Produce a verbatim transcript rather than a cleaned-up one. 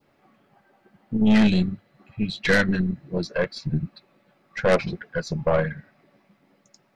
Nguyen, whose German was excellent, travelled as a buyer.